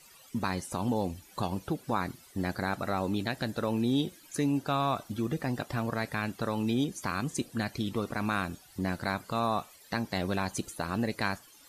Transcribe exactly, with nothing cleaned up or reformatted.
บ่ายสองโมงของทุกวันนะครับเรามีนัดกันตรงนี้ซึ่งก็อยู่ด้วยกันกับทางรายการตรงนี้สามสิบนาทีโดยประมาณนะครับก็ตั้งแต่เวลา สิบสามนาฬิกา